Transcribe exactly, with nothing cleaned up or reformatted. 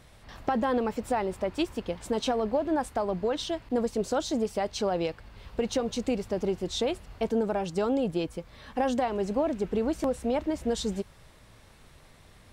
По данным официальной статистики, с начала года нас стало больше на восемьсот шестьдесят человек. Причем четыреста тридцать шесть – это новорожденные дети. Рождаемость в городе превысила смертность на шестьдесят процентов.